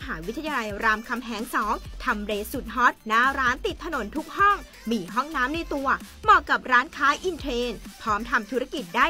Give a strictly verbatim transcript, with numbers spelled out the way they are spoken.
มหาวิทยาลัยรามคำแหงสองทำเลสุดฮอตหน้าร้านติดถนนทุกห้องมีห้องน้ำในตัวเหมาะกับร้านค้าอินเทรนด์พร้อมทำธุรกิจได้